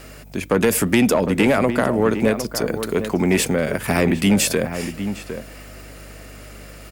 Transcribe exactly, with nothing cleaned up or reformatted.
Dus Baudet verbindt al die dingen aan elkaar. We hoorden het net, het, het, het communisme, geheime diensten.